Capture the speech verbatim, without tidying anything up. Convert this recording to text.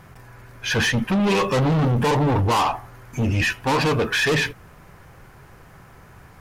Se situa en un entorn urbà i disposa d'accés